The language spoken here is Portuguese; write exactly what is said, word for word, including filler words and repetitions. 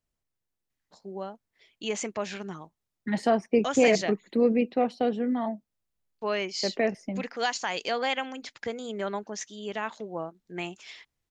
rua, ia sempre ao jornal. Mas sabes o que é Ou que é? seja, Porque tu habituaste ao jornal. Isso é pois, péssimo. porque lá está, ele era muito pequenino, eu não conseguia ir à rua, né?